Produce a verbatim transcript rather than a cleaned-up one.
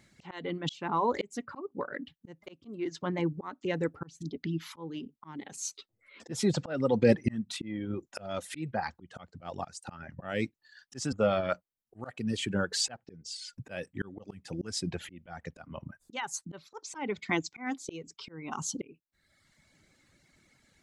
Ted and Michelle, it's a code word that they can use when they want the other person to be fully honest. This seems to play a little bit into the feedback we talked about last time, right? This is the recognition or acceptance that you're willing to listen to feedback at that moment. Yes. The flip side of transparency is curiosity.